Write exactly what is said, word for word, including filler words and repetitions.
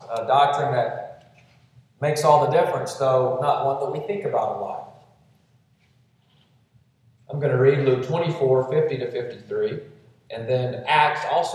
a doctrine that makes all the difference, though not one that we think about a lot. I'm going to read Luke twenty-four, fifty to fifty-three, and then Acts also